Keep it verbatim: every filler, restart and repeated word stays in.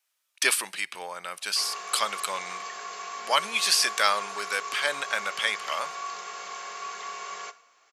different people, and I've just kind of gone, why don't you just sit down with a pen and a paper